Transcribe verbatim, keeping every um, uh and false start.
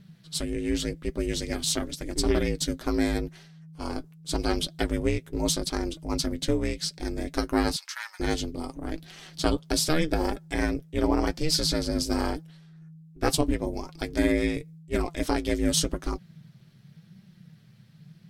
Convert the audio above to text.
So you usually, people usually get a service. They get somebody to come in, uh, sometimes every week, most of the times once every two weeks, and they cut grass and trim and edge and blow, right? So I studied that, and, you know, one of my theses is that that's what people want. Like they, you know, if I give you a super comp